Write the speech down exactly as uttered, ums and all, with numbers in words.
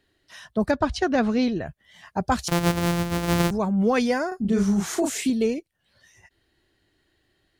Donc à partir d'avril, à partir d'avoir moyen de vous faufiler